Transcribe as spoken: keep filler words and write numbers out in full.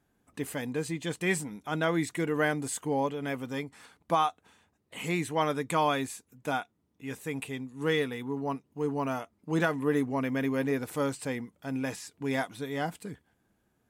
defenders. He just isn't. I know he's good around the squad and everything, but he's one of the guys that you're thinking, really, we want, we want to, we don't really want him anywhere near the first team unless we absolutely have to.